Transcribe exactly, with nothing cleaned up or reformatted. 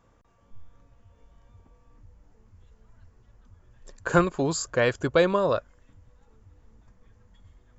конфуз кайф ты поймала